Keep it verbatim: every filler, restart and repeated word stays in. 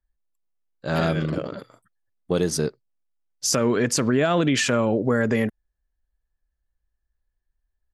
Um, uh, what is it? So it's a reality show where they